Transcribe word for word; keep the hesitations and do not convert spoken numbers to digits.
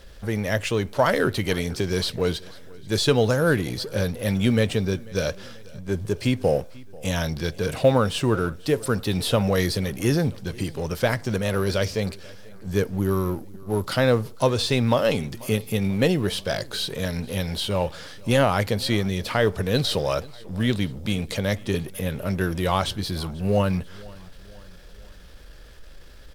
having actually prior to getting into this was the similarities, and and you mentioned that the the, the people, and that, that Homer and Stuart are different in some ways, and it isn't the people. The fact of the matter is, I think that we're we're kind of of the same mind in, in many respects, and and so yeah, I can see in the entire peninsula really being connected and under the auspices of one